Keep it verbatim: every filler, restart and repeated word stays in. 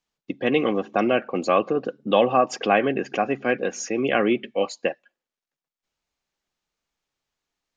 Depending on the standard consulted, Dalhart's climate is classified as semi-arid or steppe.